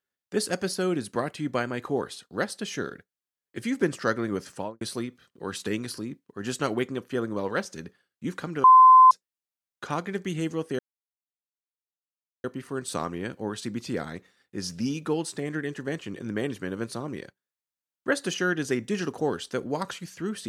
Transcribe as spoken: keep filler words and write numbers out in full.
This episode is brought to you by my course, Rest Assured. If you've been struggling with falling asleep, or staying asleep, or just not waking up feeling well rested, you've come to the Cognitive Behavioral Therapy for Insomnia, or C B T I, is the gold standard intervention in the management of insomnia. Rest Assured is a digital course that walks you through C